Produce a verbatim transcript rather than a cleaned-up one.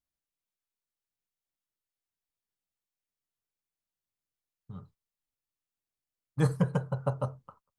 うん。で